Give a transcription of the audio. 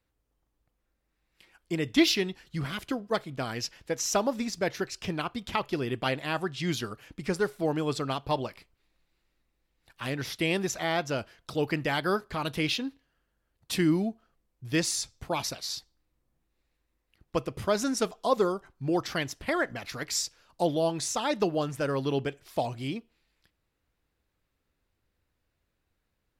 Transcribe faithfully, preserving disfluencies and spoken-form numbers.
In addition, you have to recognize that some of these metrics cannot be calculated by an average user because their formulas are not public. I understand this adds a cloak and dagger connotation to this process. But the presence of other, more transparent metrics alongside the ones that are a little bit foggy